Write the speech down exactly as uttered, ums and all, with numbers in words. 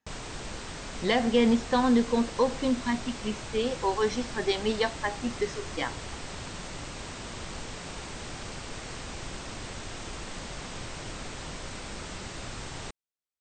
L'Afghanistan ne compte aucune pratique listée au registre des meilleures pratiques de sauvegarde.